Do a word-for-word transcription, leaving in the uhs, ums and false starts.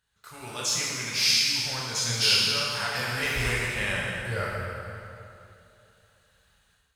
Cool. Let's see if we can shoehorn this into in any way we can. Yeah.